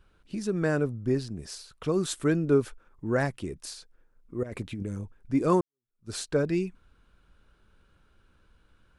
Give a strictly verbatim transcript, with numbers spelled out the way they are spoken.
He's a man of business, close friend of Rackett's. Rackett, you know, the owner of the study.